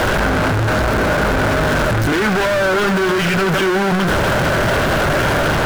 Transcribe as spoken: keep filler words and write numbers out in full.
They were in the Legion of Doom.